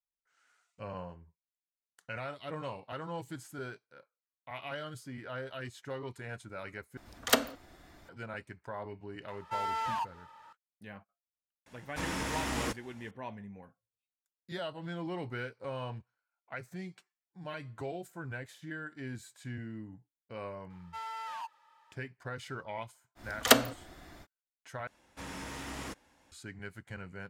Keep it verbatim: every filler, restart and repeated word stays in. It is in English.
Um, and I, I don't know. I don't know if it's the, I, I honestly, I, I struggle to answer that. Like if it, then I could probably, I would probably shoot better. Yeah. Like if I knew what the problem was, it wouldn't be a problem anymore. Yeah, I mean, a little bit. Um, I think my goal for next year is to um, take pressure off nationals, try a significant event